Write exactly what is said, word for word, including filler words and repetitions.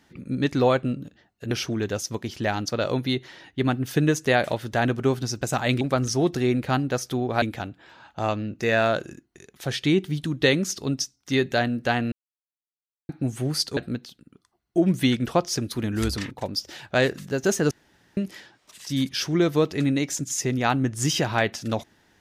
mit Leuten in der Schule das wirklich lernst oder irgendwie jemanden findest, der auf deine Bedürfnisse besser eingeht, irgendwann so drehen kann, dass du halten kann, ähm, der versteht, wie du denkst und dir dein dein Gedankenwust mit Umwegen trotzdem zu den Lösungen kommst, weil das, das ist ja das, die Schule wird in den nächsten zehn Jahren mit Sicherheit noch